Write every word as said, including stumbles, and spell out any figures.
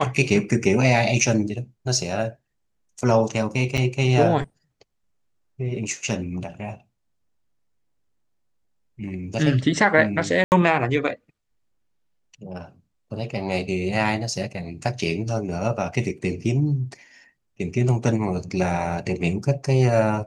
cái kiểu kiểu kiểu a i agent vậy đó, nó sẽ flow theo cái cái cái, Đúng uh, rồi. cái instruction mình đặt ra. Ừ, tôi Ừ, thấy chính xác ừ, đấy, nó sẽ nôm na là như vậy. à, tôi thấy càng ngày thì a i nó sẽ càng phát triển hơn nữa, và cái việc tìm kiếm tìm kiếm thông tin hoặc là tìm hiểu các cái uh,